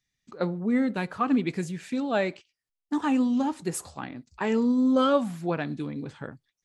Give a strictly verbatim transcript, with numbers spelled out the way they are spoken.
a weird dichotomy, because you feel like, no, I love this client. I love what I'm doing with her.